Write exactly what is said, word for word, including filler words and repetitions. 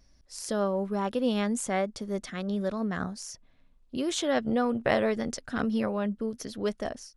So Raggedy Ann said to the tiny little mouse, "You should have known better than to come here when Boots is with us.